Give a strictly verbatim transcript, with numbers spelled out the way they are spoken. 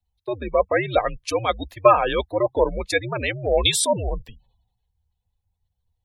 ତ ଦେବା ପାଇଁ ଲାଞ୍ଚ ମାଗୁଥିବା ଆୟକର କର୍ମଚାରୀମାନେ ମଣିଷ ନୁହନ୍ତି।